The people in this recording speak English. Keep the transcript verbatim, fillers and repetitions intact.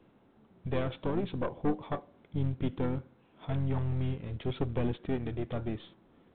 There are stories about Ho Hak Ean Peter, Han Yong May and Joseph Balestier in the database.